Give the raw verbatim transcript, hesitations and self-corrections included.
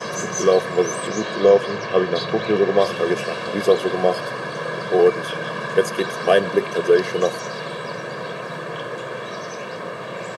Ist gut gelaufen, was ist zu gut gelaufen? Habe ich nach Tokio so gemacht, habe ich jetzt nach Paris auch so gemacht. Und jetzt geht mein Blick tatsächlich schon nach